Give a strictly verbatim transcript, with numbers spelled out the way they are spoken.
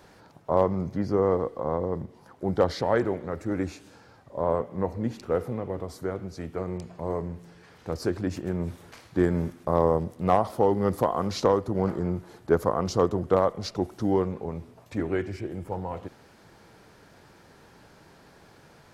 ähm, diese äh, Unterscheidung natürlich äh, noch nicht treffen, aber das werden sie dann ähm, tatsächlich in den äh, nachfolgenden Veranstaltungen, in der Veranstaltung Datenstrukturen und theoretische Informatik